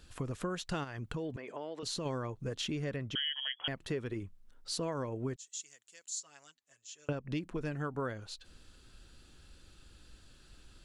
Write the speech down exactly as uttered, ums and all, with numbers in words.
for the first time told me all the sorrow that she had endured in captivity, sorrow which she had kept silent and shut up deep within her breast.